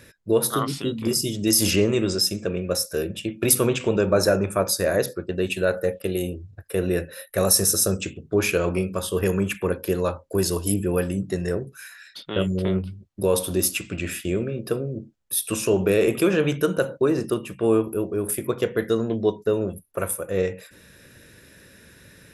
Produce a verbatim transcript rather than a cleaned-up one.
Gosto Ah, sim, de- que desse, desses gêneros assim também bastante, principalmente quando é baseado em fatos reais, porque daí te dá até aquele, aquele, aquela sensação tipo, poxa, alguém passou realmente por aquela coisa horrível ali, entendeu? sim, Então, entendo. gosto desse tipo de filme. Então, se tu souber, é que eu já vi tanta coisa, então, tipo, eu, eu, eu fico aqui apertando no botão para